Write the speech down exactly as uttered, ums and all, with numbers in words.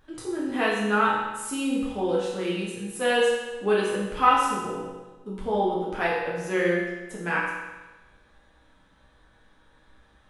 Gentleman has not seen Polish ladies and says what is impossible, the Pole with the pipe observed to Max.